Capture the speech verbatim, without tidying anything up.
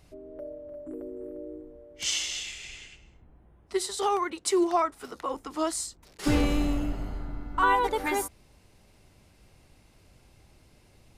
Shh. This is already too hard for the both of us. We are the Chris...